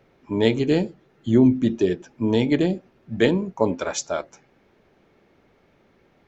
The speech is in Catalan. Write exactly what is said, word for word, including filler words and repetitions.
negre i un pitet negre ben contrastat.